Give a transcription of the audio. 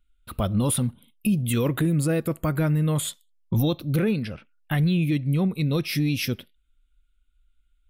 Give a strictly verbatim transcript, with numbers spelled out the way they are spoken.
под носом и дергаем за этот поганый нос. Вот Грейнджер, они ее днем и ночью ищут.